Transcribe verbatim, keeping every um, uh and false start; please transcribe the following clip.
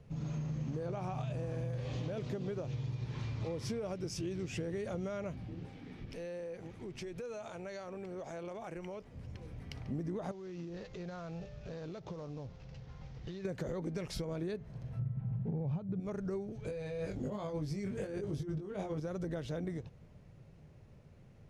meelaha meel ka mid ah oo sida hadda Siciid uu sheegay amaana ee ujeedada annaga aanu nimid waxay laba arrimood mid waxa weeye inaan la kulanno ciidanka xoogga dalka Soomaaliyeed oo hadda mar dhow muxuu ahaa wasiir wasiir dawladda wasaaradda gaashaandhigga